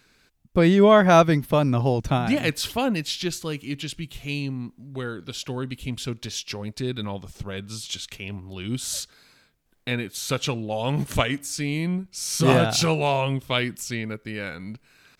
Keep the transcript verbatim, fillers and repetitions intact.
But you are having fun the whole time. Yeah, it's fun. It's just like, it just became where the story became so disjointed and all the threads just came loose. And it's such a long fight scene. Such yeah. a long fight scene at the end.